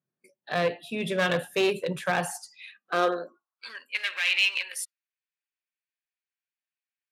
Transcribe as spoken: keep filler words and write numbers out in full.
a huge amount of faith and trust um, in the writing, in the